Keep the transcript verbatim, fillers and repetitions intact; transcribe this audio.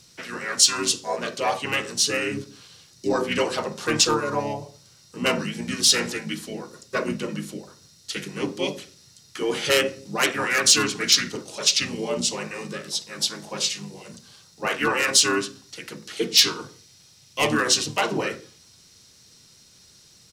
your answers on that document and save. Or if you don't have a printer at all, remember, you can do the same thing before that we've done before. Take a notebook, go ahead, write your answers, make sure you put question one so I know that it's answering question one. Write your answers, take a picture of your answers. And by the way,